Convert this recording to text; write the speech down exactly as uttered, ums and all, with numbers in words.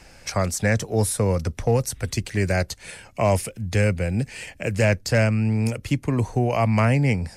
Transnet, also the ports, particularly that of Durban, that um, people who are mining